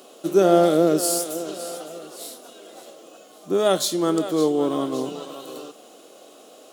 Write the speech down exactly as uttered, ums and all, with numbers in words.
دست ببخشی منو تو رو قرآنو